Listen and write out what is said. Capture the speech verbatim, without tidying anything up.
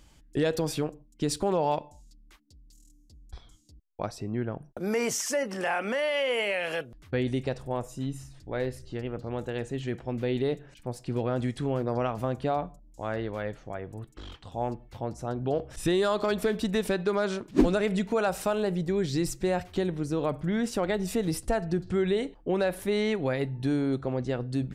Et attention, qu'est-ce qu'on aura? Oh, c'est nul, hein. Mais c'est de la merde! Bailey quatre-vingt-six. Ouais, ce qui arrive va pas m'intéresser. Je vais prendre Bailey. Je pense qu'il vaut rien du tout. Hein. Il va en valoir vingt K. Ouais, ouais, ouais, bon, trente, trente-cinq, bon. C'est encore une fois une petite défaite, dommage. On arrive du coup à la fin de la vidéo, j'espère qu'elle vous aura plu. Si on regarde ici les stats de Pelé, on a fait, ouais, deux, comment dire, deux buts